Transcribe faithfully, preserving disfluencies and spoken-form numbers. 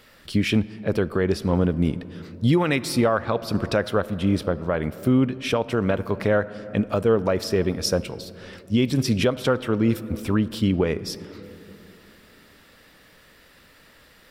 at their greatest moment of need. U N H C R helps and protects refugees by providing food, shelter, medical care, and other life-saving essentials. The agency jumpstarts relief in three key ways.